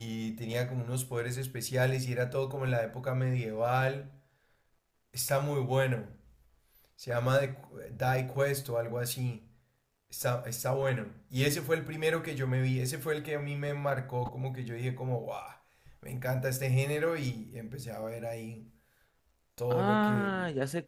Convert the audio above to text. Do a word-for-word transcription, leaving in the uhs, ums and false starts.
y tenía como unos poderes especiales y era todo como en la época medieval. Está muy bueno. Se llama The Die Quest o algo así. Está, está bueno. Y ese fue el primero que yo me vi. Ese fue el que a mí me marcó, como que yo dije como, wow, me encanta este género y empecé a ver ahí todo lo Ah, que... ya sé